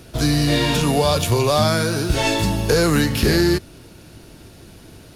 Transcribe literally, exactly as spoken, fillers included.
These watchful eyes, every case.